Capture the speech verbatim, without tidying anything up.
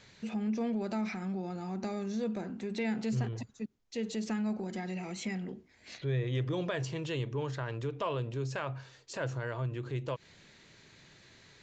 从中国到韩国，然后到日本，就这样，这三这嗯，这这这三个国家这条线路。对，也不用办签证，也不用啥，你就到了你就下下船，然后你就可以到。